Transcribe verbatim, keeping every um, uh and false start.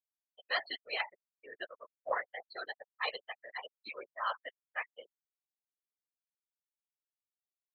He mentioned we have news of a report that showed that the private sector had fewer jobs than expected.